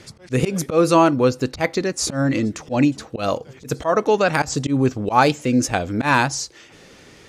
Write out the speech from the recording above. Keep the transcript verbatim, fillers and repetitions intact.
The Higgs boson was detected at CERN in twenty twelve. It's a particle that has to do with why things have mass,